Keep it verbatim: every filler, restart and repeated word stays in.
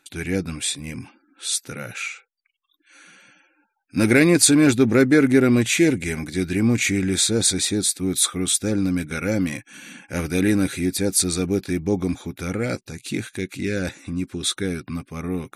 что рядом с ним страж. На границе между Брабергером и Чергием, где дремучие леса соседствуют с хрустальными горами, а в долинах ютятся забытые богом хутора, таких, как я, не пускают на порог.